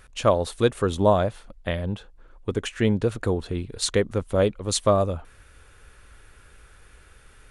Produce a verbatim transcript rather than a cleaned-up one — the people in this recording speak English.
Charles fled for his life and, with extreme difficulty, escaped the fate of his father.